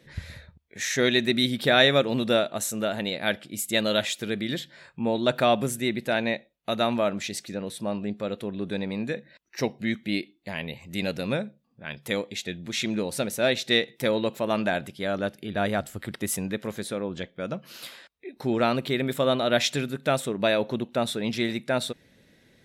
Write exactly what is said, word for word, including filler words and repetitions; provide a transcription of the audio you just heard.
Şöyle de bir hikaye var, onu da aslında hani her isteyen araştırabilir. Molla Kabız diye bir tane adam varmış eskiden Osmanlı İmparatorluğu döneminde. Çok büyük bir yani din adamı. Yani teo, işte bu şimdi olsa mesela işte teolog falan derdik ya, İlahiyat Fakültesinde profesör olacak bir adam. Kur'an-ı Kerim'i falan araştırdıktan sonra, bayağı okuduktan sonra, inceledikten sonra